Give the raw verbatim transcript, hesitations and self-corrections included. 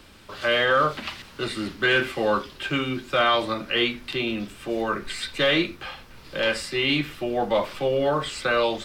Hair. This is bid for two thousand eighteen Ford Escape S E four by four, sells